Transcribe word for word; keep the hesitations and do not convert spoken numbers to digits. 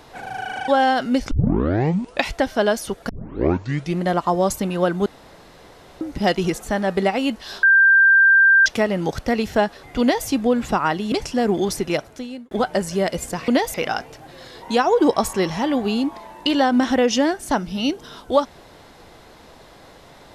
ومثل احتفل سكان من العواصم والمدن هذه السنة بالعيد أشكال مختلفة تناسب الفعالية مثل رؤوس اليقطين وأزياء الساحرات. يعود أصل الهالوين إلى مهرجان سامهين و